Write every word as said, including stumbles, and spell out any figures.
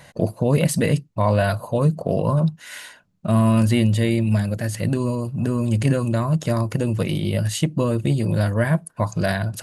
của khối ét pê ích hoặc là khối của uh, giê en giê, mà người ta sẽ đưa đưa những cái đơn đó cho cái đơn vị shipper, ví dụ là Grab hoặc là